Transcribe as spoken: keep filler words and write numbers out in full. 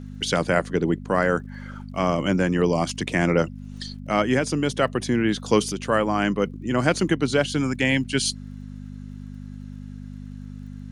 South Africa the week prior, uh, and then your loss to Canada. Uh, you had some missed opportunities close to the try line, but, you know, had some good possession in the game. Just